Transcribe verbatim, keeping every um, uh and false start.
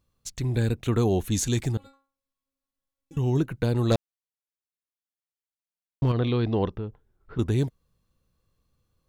Casting ഡയറക്ടറുടെ ഓഫീസിലേക്ക് നടന്നു. റോള് കിട്ടാനുള്ള ആണല്ലോ എന്നോർത്ത് ഹൃദയം